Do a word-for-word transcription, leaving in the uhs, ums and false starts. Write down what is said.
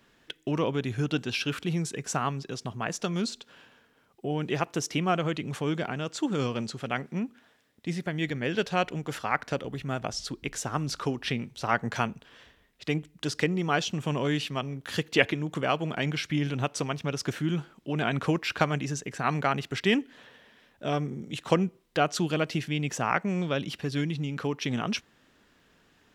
oder ob ihr die Hürde des schriftlichen Examens erst noch meistern müsst. Und ihr habt das Thema der heutigen Folge einer Zuhörerin zu verdanken, die sich bei mir gemeldet hat und gefragt hat, ob ich mal was zu Examenscoaching sagen kann. Ich denke, das kennen die meisten von euch. Man kriegt ja genug Werbung eingespielt und hat so manchmal das Gefühl, ohne einen Coach kann man dieses Examen gar nicht bestehen. Ähm, ich konnte dazu relativ wenig sagen, weil ich persönlich nie ein Coaching in Anspruch